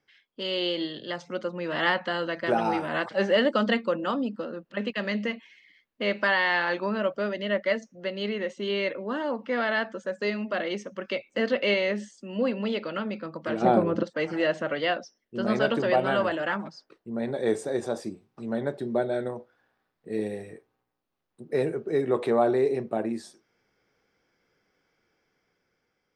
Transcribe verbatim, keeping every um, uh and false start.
el- las frutas muy baratas, la carne muy Claro, barata. Es, es de contra económico. Prácticamente eh, para algún europeo venir acá es venir y decir, wow, qué barato, o sea, estoy en un paraíso, porque es, re- es muy, muy económico en comparación con claro. otros países ya desarrollados. Entonces nosotros Imagínate un todavía no lo banano. valoramos. Imagina, es, es así. Imagínate un banano, eh, eh, eh, lo que vale en París